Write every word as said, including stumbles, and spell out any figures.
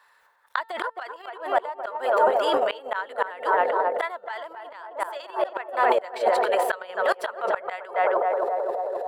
అతడు పదిహేడు వందల తొంభై తొమ్మిది మే నాలుగు నాడు తన బలమైన సేరింగపట్నాన్ని రక్షించుకునే సమయంలో చంపబడ్డాడు.